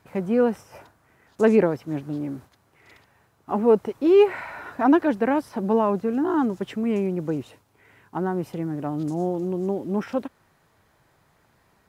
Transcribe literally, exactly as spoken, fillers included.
приходилось лавировать между ними. Вот. И она каждый раз была удивлена, ну почему я ее не боюсь. Она мне все время говорила, ну, ну, ну, ну что-то.